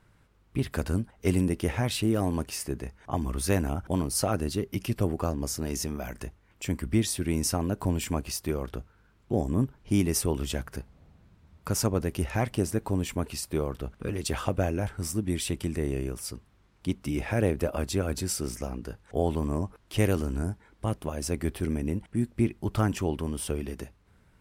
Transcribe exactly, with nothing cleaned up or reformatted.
Bir kadın elindeki her şeyi almak istedi ama Ruzena onun sadece iki tavuk almasına izin verdi. Çünkü bir sürü insanla konuşmak istiyordu. Bu onun hilesi olacaktı. Kasabadaki herkesle konuşmak istiyordu. Böylece haberler hızlı bir şekilde yayılsın. Gittiği her evde acı acı sızlandı. Oğlunu, Carol'ını Budweiser'a götürmenin büyük bir utanç olduğunu söyledi.